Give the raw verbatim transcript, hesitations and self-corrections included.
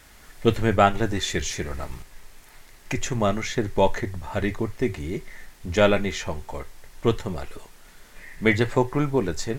প্রথমে বাংলাদেশের শিরোনাম। কিছু মানুষের পকেট ভারী করতে গিয়ে জ্বালানি সংকট। প্রথম আলো। মির্জা ফখরুল বলেছেন,